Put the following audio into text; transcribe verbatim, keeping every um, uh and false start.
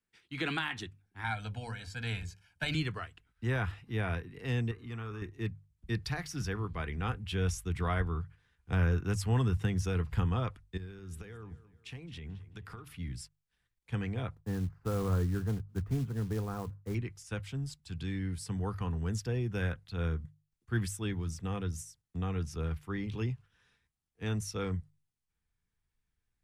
You can imagine how laborious it is. They need a break. Yeah, yeah. And, you know, it, it taxes everybody, not just the driver. Uh, that's one of the things that have come up is they're changing the curfews coming up. And so uh, you're going to, the teams are going to be allowed eight exceptions to do some work on Wednesday that uh, previously was not as, not as uh, freely. And so